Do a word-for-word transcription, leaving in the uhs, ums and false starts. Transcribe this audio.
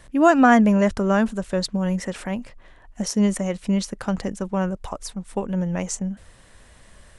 "You won't mind being left alone for the first morning," said Frank, as soon as they had finished the contents of one of the pots from Fortnum and Mason.